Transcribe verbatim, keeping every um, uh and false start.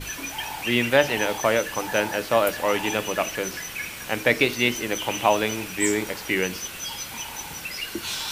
We invest in acquired content as well as original productions, and package this in a compelling viewing experience.